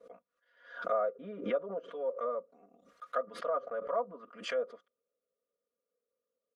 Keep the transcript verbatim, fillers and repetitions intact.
обществом. И я думаю, что как бы страшная правда заключается в